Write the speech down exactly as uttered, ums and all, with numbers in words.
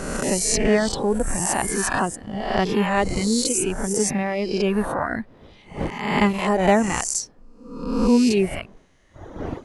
The spear told the princess, his cousin, that he had been to see Princess Mary the day before, and had there met. Whom do you think?